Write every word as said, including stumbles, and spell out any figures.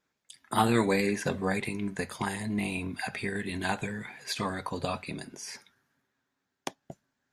Other ways of writing the clan name appeared in other historical documents.